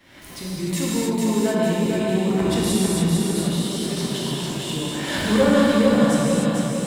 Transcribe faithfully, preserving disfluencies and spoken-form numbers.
지금 유튜브나 네이버에 보실 수 있는 뉴스를 전시해주십시오. 노란하게 일어나세요.